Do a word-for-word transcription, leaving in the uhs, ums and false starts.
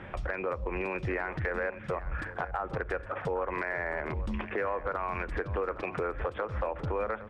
aprendo la community anche verso altre piattaforme che operano nel settore appunto del social software.